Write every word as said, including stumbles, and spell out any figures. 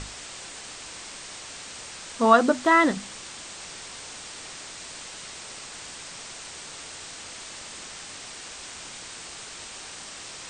هو الوجبة بتاعنا.